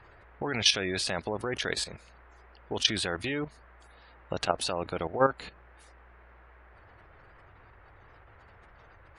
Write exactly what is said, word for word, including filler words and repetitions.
we're going to show you a sample of ray tracing. We'll choose our view, let Topsolid go to work,